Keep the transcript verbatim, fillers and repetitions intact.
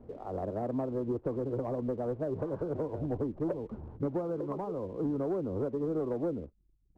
alargar más de diez toques de balón de cabeza, yo lo veo muy chulo. No puede haber uno malo y uno bueno, o sea, tiene que ser los dos buenos.